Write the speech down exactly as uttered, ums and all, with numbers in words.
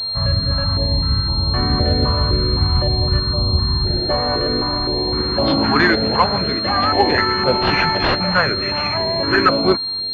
머리를 돌아본 적이 처음이야. 지금 무슨 나이야, 대체. 맨날